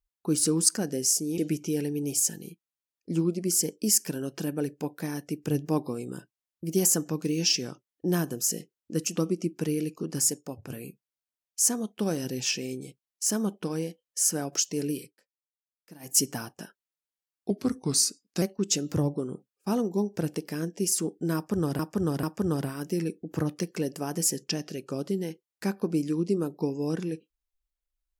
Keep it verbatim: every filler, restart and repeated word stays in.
koji se usklade s njim će biti eliminisani. Ljudi bi se iskreno trebali pokajati pred bogovima. Gdje sam pogriješio, nadam se da ću dobiti priliku da se popravim. Samo to je rješenje, samo to je sveopšti lijek. Kraj citata. Uprkos tekućem progonu, Falun Gong praktikanti su naporno, naporno, naporno radili u protekle dvadeset četiri godine kako bi ljudima govorili